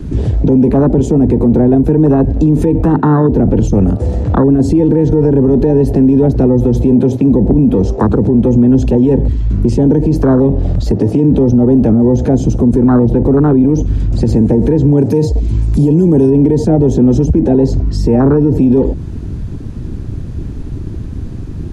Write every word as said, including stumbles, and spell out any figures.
donde cada persona que contrae la enfermedad infecta a otra persona. Aún así, el riesgo de rebrote ha descendido hasta los doscientos cinco puntos, cuatro puntos menos que ayer, y se han registrado setecientos noventa nuevos casos confirmados de coronavirus, sesenta y tres muertes, y el número de ingresados en los hospitales se ha reducido